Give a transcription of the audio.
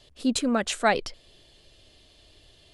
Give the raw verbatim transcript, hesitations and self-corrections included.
He too much fright.